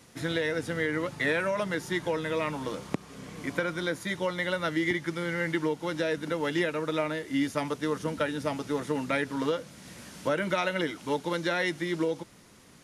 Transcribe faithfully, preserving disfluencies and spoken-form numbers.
ഏകദേശം ഏഴ് ഏഴോളം എസ് സി കോളനികളാണുള്ളത്. ഇത്തരത്തിൽ എസ് സി കോളനികളെ നവീകരിക്കുന്നതിന് വേണ്ടി ബ്ലോക്ക് പഞ്ചായത്തിൻ്റെ വലിയ ഇടപെടലാണ് ഈ സാമ്പത്തിക വർഷവും കഴിഞ്ഞ സാമ്പത്തിക വർഷവും ഉണ്ടായിട്ടുള്ളത്. വരും കാലങ്ങളിൽ ബ്ലോക്ക് പഞ്ചായത്ത് ഈ ബ്ലോക്ക്